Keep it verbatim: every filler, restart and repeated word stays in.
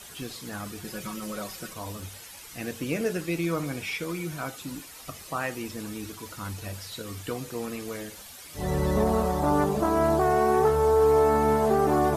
just now because I don't know what else to call them. And at the end of the video, I'm going to show you how to apply these in a musical context, so don't go anywhere.